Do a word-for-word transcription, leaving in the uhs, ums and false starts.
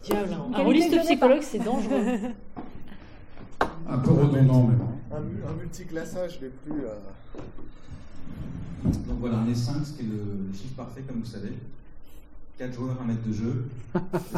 Diable, un rôliste psychologue, c'est dangereux. Un peu redondant, mais bon. Un, un multiclassage les plus... Euh... Donc voilà, un S cinq, ce qui est le, le chiffre parfait, comme vous savez. quatre joueurs, un mètre de jeu.